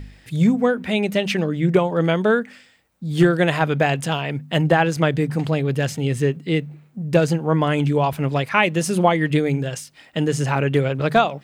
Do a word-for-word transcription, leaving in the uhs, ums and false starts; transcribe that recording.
If you weren't paying attention or you don't remember, you're going to have a bad time. And that is my big complaint with Destiny, is it it doesn't remind you often of like, hi, this is why you're doing this, and this is how to do it. Like, oh,